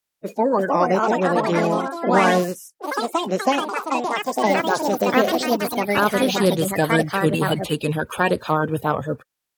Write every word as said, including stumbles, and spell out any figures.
Before, all they could really do was the same. After she had discovered Cody had taken her credit card without her